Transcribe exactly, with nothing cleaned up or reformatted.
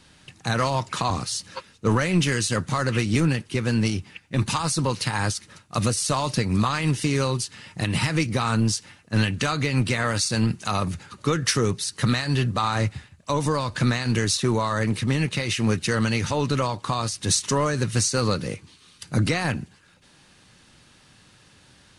at all costs. The Rangers are part of a unit given the impossible task of assaulting minefields and heavy guns and a dug-in garrison of good troops commanded by overall commanders who are in communication with Germany, hold at all costs, destroy the facility. Again,